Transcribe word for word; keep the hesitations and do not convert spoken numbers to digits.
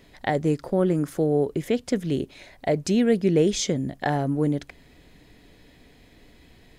Uh, they're calling for effectively a deregulation um, when it